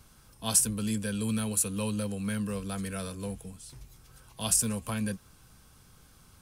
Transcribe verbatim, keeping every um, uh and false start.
Austin believed that Luna was a low-level member of La Mirada Locos. Austin opined that